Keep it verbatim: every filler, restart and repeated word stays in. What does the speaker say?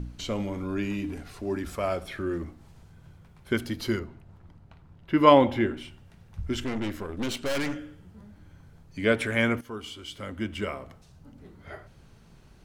Someone read forty-five through fifty-two. Two volunteers. Who's going to be first? Miss Betty? You got your hand up first this time. Good job.